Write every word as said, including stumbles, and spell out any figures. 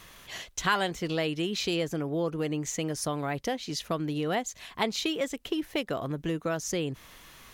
Talented lady, she is an award-winning singer-songwriter. She's from the U S, and she is a key figure on the bluegrass scene.